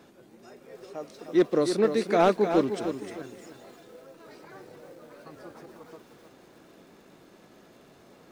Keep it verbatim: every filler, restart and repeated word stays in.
ये प्रश्नटी कहा को करूछ